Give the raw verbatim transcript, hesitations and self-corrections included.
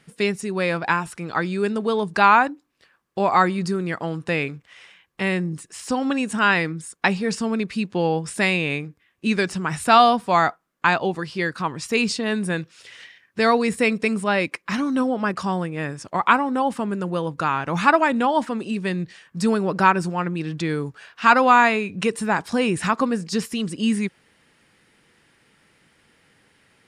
fancy way of asking, are you in the will of God or are you doing your own thing? And so many times I hear so many people saying, either to myself or I overhear conversations, and they're always saying things like, I don't know what my calling is, or I don't know if I'm in the will of God, or how do I know if I'm even doing what God has wanted me to do? How do I get to that place? How come it just seems easy?